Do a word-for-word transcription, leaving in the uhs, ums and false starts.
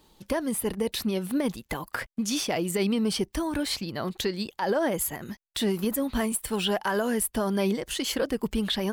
Witamy serdecznie w Meditalk. Dzisiaj zajmiemy się tą rośliną, czyli aloesem. Czy wiedzą Państwo, że aloes to najlepszy środek upiększający